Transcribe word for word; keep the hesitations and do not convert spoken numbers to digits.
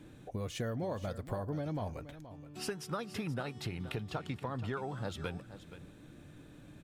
We'll share more about the program in a moment. Since nineteen nineteen, Kentucky Farm Bureau has been